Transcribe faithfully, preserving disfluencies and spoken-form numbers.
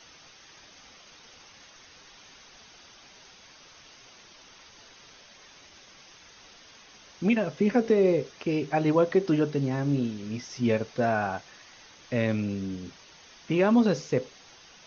Mira, fíjate que al igual que tú, yo tenía mi, mi cierta, em, digamos,